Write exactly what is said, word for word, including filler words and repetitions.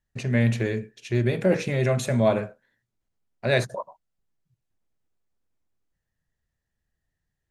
recentemente aí. Estive bem pertinho aí de onde você mora. Aliás,